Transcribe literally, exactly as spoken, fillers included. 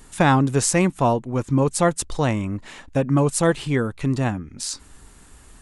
found the same fault with Mozart's playing that Mozart here condemns.